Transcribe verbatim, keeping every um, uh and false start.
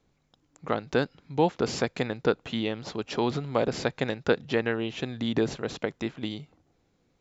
Granted, both the second and third P Ms were chosen by the second and third generation leaders respectively.